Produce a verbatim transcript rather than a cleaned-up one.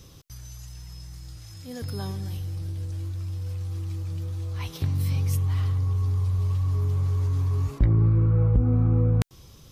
You look lonely. I can fix that.